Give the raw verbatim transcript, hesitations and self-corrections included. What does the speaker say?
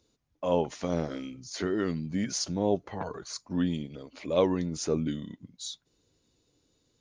Our fans term these small parks green and flowering saloons.